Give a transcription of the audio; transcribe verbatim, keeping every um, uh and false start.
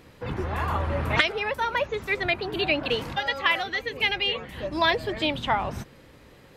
Wow. I'm here with all my sisters and my pinkity drinkity. What the title of this is gonna be Lunch with James Charles.